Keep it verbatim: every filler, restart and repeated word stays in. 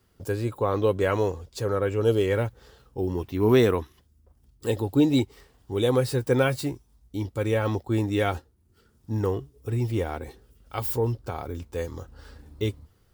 quando abbiamo, c'è una ragione vera o un motivo vero. Ecco, quindi vogliamo essere tenaci, impariamo quindi a non rinviare, affrontare il tema e